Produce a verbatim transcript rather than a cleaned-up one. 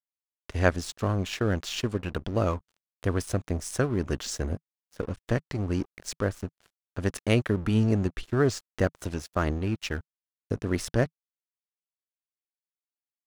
To have his strong assurance shivered at a blow, there was something so religious in it, so affectingly expressive of its anchor being in the purest depths of his fine nature, that the respect